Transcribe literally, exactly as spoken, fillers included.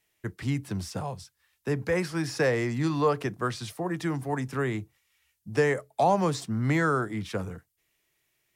repeat themselves. They basically say, you look at verses forty-two and forty-three, they almost mirror each other.